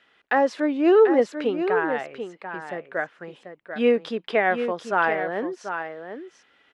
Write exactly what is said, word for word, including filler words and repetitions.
As for you, Miss Pink Eyes, he said gruffly, you keep careful silence.